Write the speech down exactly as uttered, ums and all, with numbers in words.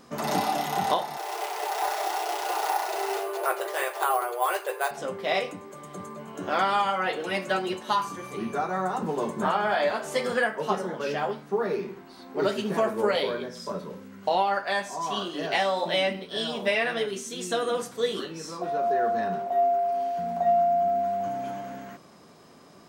Oh. Not the kind of power I wanted, but that's okay. Alright, we landed on the apostrophe. We got our envelope now. Alright, let's take a look at our puzzle, okay, shall we? Phrase. We're What's looking for phrase. For our next puzzle? R S T L N E. Vanna, may we see some of those, please? Bring those up there, Vanna.